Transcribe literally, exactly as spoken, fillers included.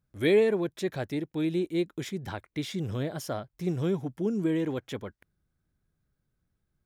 वेळेर वचचेखातीर पयलीं एक अशी धाकटीशी न्हंय आसा ती न्हंय हुपून वेळेर वचचें पडटा.